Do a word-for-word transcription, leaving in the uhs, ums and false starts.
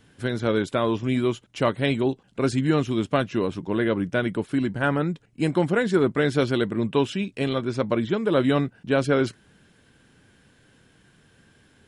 Defensa de Estados Unidos, Chuck Hagel, recibió en su despacho a su colega británico Philip Hammond y en conferencia de prensa se le preguntó si en la desaparición del avión ya se ha des